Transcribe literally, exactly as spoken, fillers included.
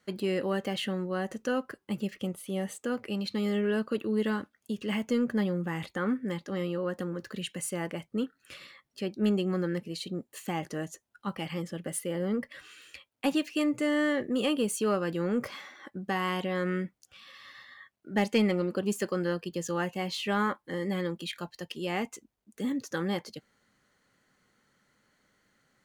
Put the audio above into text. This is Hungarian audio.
hogy ö, oltáson voltatok. Egyébként sziasztok! Én is nagyon örülök, hogy újra itt lehetünk. Nagyon vártam, mert olyan jó volt a múltkor is beszélgetni. Úgyhogy mindig mondom neked is, hogy feltölt, akárhányszor beszélünk. Egyébként ö, mi egész jól vagyunk, bár... Ö, Bár tényleg, amikor visszagondolok így az oltásra, nálunk is kaptak ilyet, de nem tudom, lehet, hogy a